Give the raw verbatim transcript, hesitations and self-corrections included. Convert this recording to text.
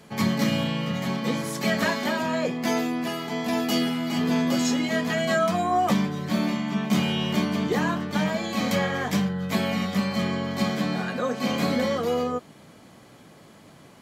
つけたかい教えてよやっぱりなあの日の